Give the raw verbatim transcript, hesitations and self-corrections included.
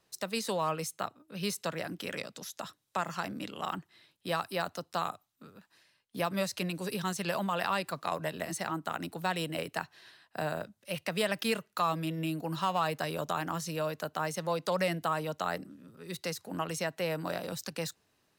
sitä visuaalista historiankirjoitusta parhaimmillaan ja, ja, tota, ja myöskin niin kuin ihan sille omalle aikakaudelleen se antaa niin kuin välineitä ö, ehkä vielä kirkkaammin niin kuin havaita jotain asioita tai se voi todentaa jotain yhteiskunnallisia teemoja, joista keskustellaan.